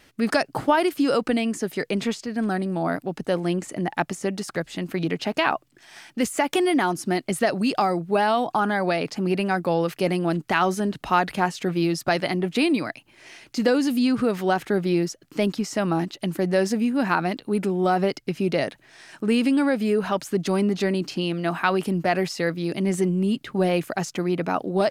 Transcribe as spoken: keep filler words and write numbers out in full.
We've got quite a few openings, so if you're interested in learning more, we'll put the links in the episode description for you to check out. The second announcement is that we are well on our way to meeting our goal of getting one thousand podcast reviews by the end of January. To those of you who have left reviews, thank you so much. And for those of you who haven't, we'd love it if you did. Leaving a review helps the Join the Journey team know how we can better serve you and is a neat way for us to read about what